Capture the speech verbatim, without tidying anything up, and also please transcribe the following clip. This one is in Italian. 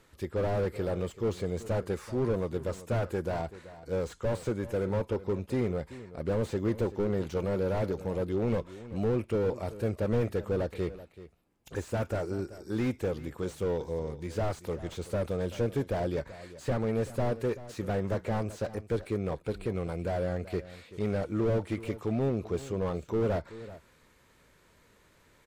particolare che l'anno scorso in estate furono devastate da eh, scosse di terremoto continue. Abbiamo seguito con il giornale radio, con Radio uno, molto attentamente quella che è stata l'iter di questo oh, disastro che c'è stato nel centro Italia. Siamo in estate, si va in vacanza e perché no? Perché non andare anche in luoghi che comunque sono ancora